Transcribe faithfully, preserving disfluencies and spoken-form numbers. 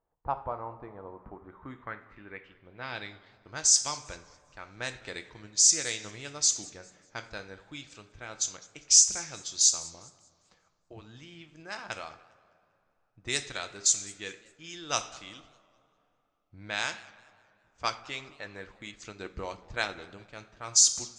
tappar någonting eller håller på att bli sjuk, har inte tillräckligt med näring. De här svampen kan märka det, kommunicera inom hela skogen, hämta energi från träd som är extra hälsosamma och livnära det trädet som ligger illa till med fucking energi från det bra trädet. De kan transportera